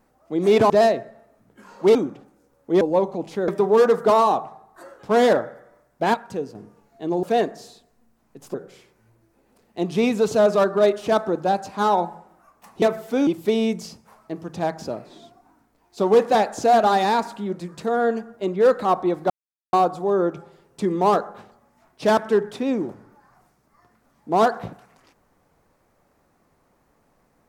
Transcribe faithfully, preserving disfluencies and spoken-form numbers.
We meet all day. We have We have a local church. We have the Word of God, prayer, baptism, and the offense. It's the church. And Jesus, as our great shepherd, that's how he has food. He feeds and protects us. So with that said, I ask you to turn in your copy of God's Word to Mark chapter two. Mark